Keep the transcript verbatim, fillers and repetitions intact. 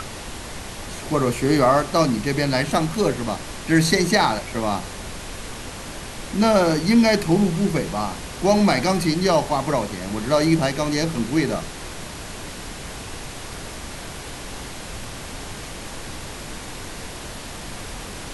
或者学员到你这边来上课是吧？这是线下的是吧？那应该投入不菲吧？光买钢琴就要花不少钱，我知道一台钢琴很贵的。